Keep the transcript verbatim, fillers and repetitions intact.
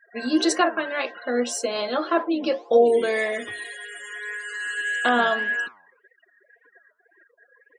You just gotta find the right person. It'll happen when you get older. Um,